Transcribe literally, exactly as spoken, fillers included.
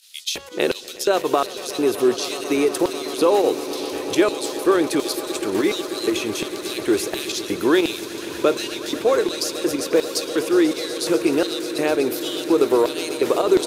and opens up about losing his virginity at twenty years old. Joe was referring to his first real relationship with actress Ashley Greene, but then he reportedly says he spent two or three years hooking up and having fun with a variety of other